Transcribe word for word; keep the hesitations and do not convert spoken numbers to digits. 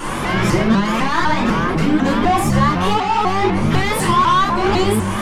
Smile, the best I can.